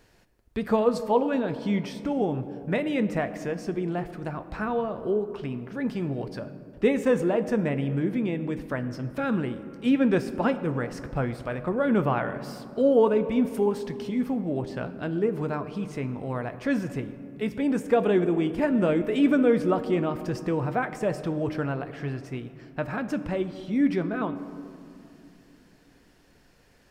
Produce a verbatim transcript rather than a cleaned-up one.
Because following a huge storm, many in Texas have been left without power or clean drinking water. This has led to many moving in with friends and family, even despite the risk posed by the coronavirus, or they've been forced to queue for water and live without heating or electricity. It's been discovered over the weekend, though, that even those lucky enough to still have access to water and electricity have had to pay huge amounts